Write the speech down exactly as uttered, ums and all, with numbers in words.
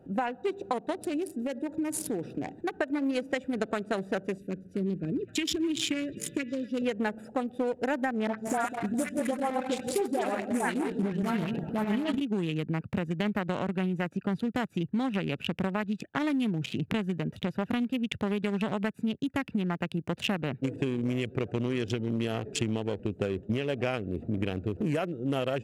walczyć o to, co jest według nas słuszne. Na pewno nie jesteśmy do końca usatysfakcjonowani. Cieszymy się z tego, że jednak w końcu Rada Miasta zdecydowała się przedziałać. Nie obliguje jednak prezydenta do organizacji konsultacji. Może je przeprowadzić, ale nie musi. Prezydent Czesław Hrańkiewicz powiedział, że obecnie i tak nie ma takiej potrzeby. Nikt mi nie proponuje, żebym ja przyjmował tutaj nielegalnych migrantów. Ja na razie